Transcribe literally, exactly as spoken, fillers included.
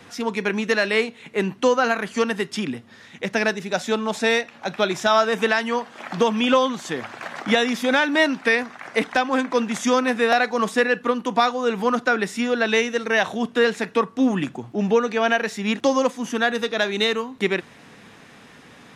que permite la ley en todas las regiones de Chile. Esta gratificación no se actualizaba desde el año dos mil once. Y adicionalmente, estamos en condiciones de dar a conocer el pronto pago del bono establecido en la ley del reajuste del sector público. Un bono que van a recibir todos los funcionarios de Carabineros que